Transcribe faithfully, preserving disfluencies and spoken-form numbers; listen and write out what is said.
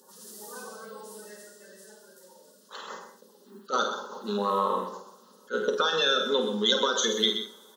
Так, питання, ну, я бачив їх